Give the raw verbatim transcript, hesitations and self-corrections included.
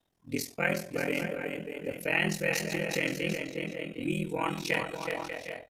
Despite the rain, the fans were still chanting, "We want Shaq."